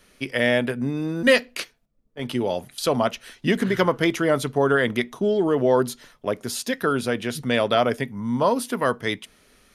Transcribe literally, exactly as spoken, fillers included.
and Nick. Thank you all so much. You can become a Patreon supporter and get cool rewards like the stickers I just mailed out. I think most of our patrons